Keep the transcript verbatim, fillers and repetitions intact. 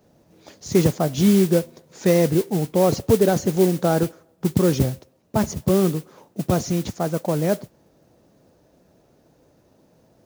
seja fadiga, febre ou tosse, poderá ser voluntário do projeto. Participando, o paciente faz a coleta